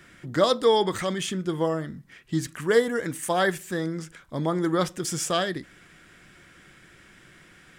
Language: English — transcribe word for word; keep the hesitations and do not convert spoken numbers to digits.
Gadol b'chamishim devarim. He's greater in five things among the rest of society.